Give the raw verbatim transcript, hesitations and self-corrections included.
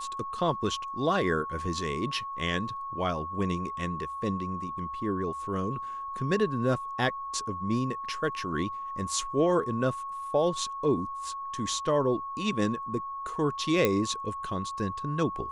accomplished liar of his age, and, while winning and defending the imperial throne, committed enough acts of mean treachery and swore enough false oaths to startle even the courtiers of Constantinople.